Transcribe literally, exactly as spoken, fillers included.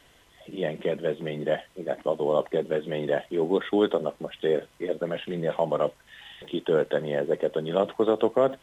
ilyen kedvezményre, illetve adóalapkedvezményre jogosult, annak most érdemes minél hamarabb kitölteni ezeket a nyilatkozatokat.